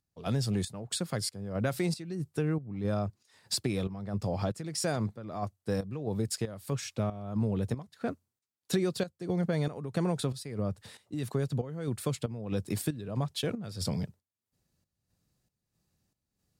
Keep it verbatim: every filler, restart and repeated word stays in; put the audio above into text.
alla ni som lyssnar också faktiskt kan göra. Där finns ju lite roliga spel man kan ta här. Till exempel att eh, Blåvitt ska göra första målet i matchen. tre komma trettio gånger pengarna. Och då kan man också få se då att I F K Göteborg har gjort första målet i fyra matcher den här säsongen.